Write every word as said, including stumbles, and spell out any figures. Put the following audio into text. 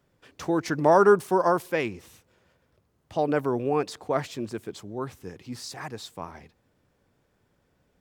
tortured, martyred for our faith, Paul never once questions if it's worth it. He's satisfied.